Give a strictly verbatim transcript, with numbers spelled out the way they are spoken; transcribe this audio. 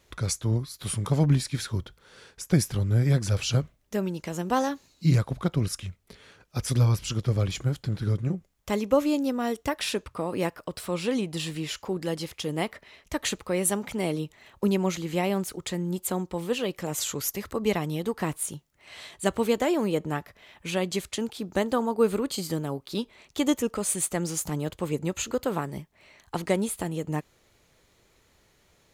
podcastu Stosunkowo Bliski Wschód. Z tej strony, jak zawsze, Dominika Zembala i Jakub Katulski. A co dla Was przygotowaliśmy w tym tygodniu? Talibowie niemal tak szybko, jak otworzyli drzwi szkół dla dziewczynek, tak szybko je zamknęli, uniemożliwiając uczennicom powyżej klas szóstych pobieranie edukacji. Zapowiadają jednak, że dziewczynki będą mogły wrócić do nauki, kiedy tylko system zostanie odpowiednio przygotowany. Afganistan jednak